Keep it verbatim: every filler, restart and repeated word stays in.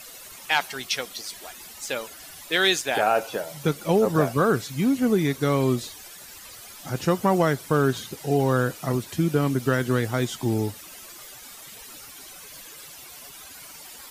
after he choked his wife. So there is that. Gotcha. The old okay. reverse. Usually it goes, I choked my wife first, or I was too dumb to graduate high school.